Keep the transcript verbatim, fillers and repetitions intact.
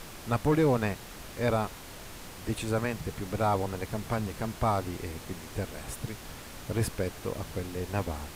Napoleone era decisamente più bravo nelle campagne campali e quindi terrestri rispetto a quelle navali.